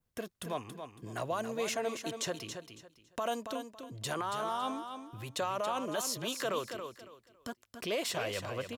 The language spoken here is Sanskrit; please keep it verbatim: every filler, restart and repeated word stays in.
तत्र त्वं नवान्वेषणम् इच्छति, परन्तु जनानां विचारान् न स्वीकरोति। तत् क्लेशाय भवति।